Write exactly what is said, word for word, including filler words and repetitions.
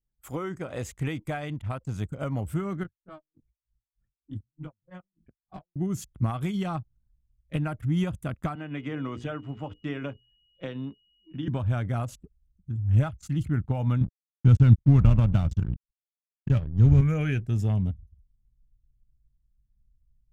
Früher als Kleinkind hatte sich immer vorgestellt, ich bin der August Maria, und das wird, das kann ich Ihnen noch selber verstellen. Und lieber Herr Gast, herzlich willkommen. Wir sind froh, dass ihr da seid. Ja, jubeln wir zusammen.